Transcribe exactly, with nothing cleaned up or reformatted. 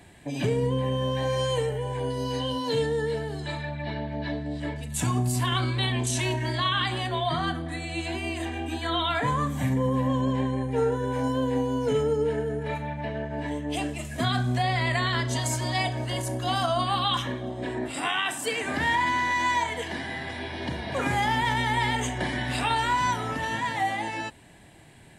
You, you two-time and cheap lying would be. You're a fool if you thought that I'd just let this go. I see red, red, oh red.